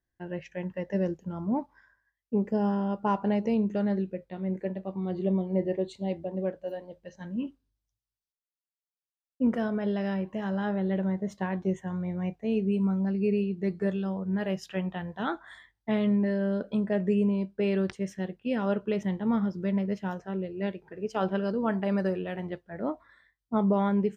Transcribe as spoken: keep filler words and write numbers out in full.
రెస్టారెంట్‌కైతే వెళ్తున్నాము. ఇంకా పాపనైతే ఇంట్లోనే వదిలిపెట్టాము. ఎందుకంటే పాపం మధ్యలో మళ్ళీ నిద్రొచ్చినా ఇబ్బంది పడతదని చెప్పేసని. ఇంకా మెల్లగా అయితే అలా వెళ్ళడం అయితే స్టార్ట్ చేసాం మేమైతే. ఇది మంగళగిరి దగ్గరలో ఉన్న రెస్టారెంట్ అంట. అండ్ ఇంకా దీని పేరొచ్చేసరికి అవర్ ప్లేస్ అంట. మా హస్బెండ్ అయితే చాలా సార్లు ఎళ్ళాడు ఇక్కడికి. చాలా సార్లు కాదు, వన్ టైమ్ ఏదో ఎళ్ళాడని చెప్పాడు. ఆ! బావుంది.